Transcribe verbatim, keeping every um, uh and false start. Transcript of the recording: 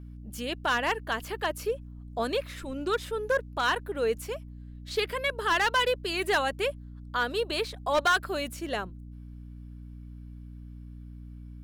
যে পাড়ার কাছাকাছি অনেক সুন্দর সুন্দর পার্ক রয়েছে সেখানে ভাড়া বাড়ি পেয়ে যাওয়াতে আমি বেশ অবাক হয়েছিলাম।